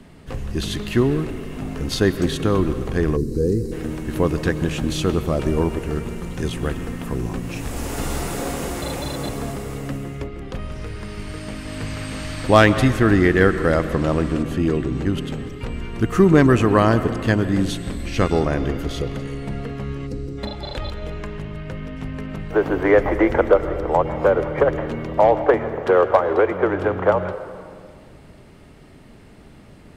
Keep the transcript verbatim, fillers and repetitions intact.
is secured and safely stowed in the payload bay before the technicians certify the orbiter is ready for launch. Flying T thirty-eight aircraft from Ellington Field in Houston, the crew members arrive at Kennedy's shuttle landing facility. This is the N T D conducting the launch status check. All stations verify ready to resume count.